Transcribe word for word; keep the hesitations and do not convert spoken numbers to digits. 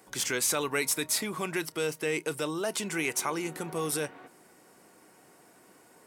The orchestra celebrates the two hundredth birthday of the legendary Italian composer